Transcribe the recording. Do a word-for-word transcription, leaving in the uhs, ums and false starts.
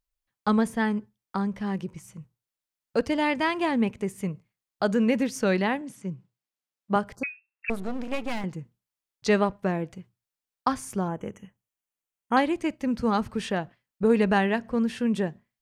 Ama sen anka gibisin. Ötelerden gelmektesin. Adın nedir söyler misin? Baktı, bozgun dile geldi. Cevap verdi. Asla dedi. Hayret ettim tuhaf kuşa, böyle berrak konuşunca.